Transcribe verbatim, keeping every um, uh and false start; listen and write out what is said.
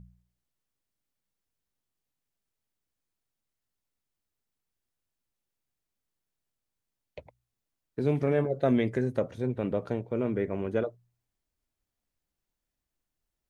Es un problema también que se está presentando acá en Colombia, digamos, ya la...